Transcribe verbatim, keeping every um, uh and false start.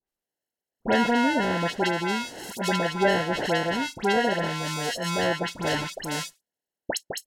Tanzania na mabũrũri andũ mathiaga gũcera kwĩrorera nyamũ na ũthaka wakuo.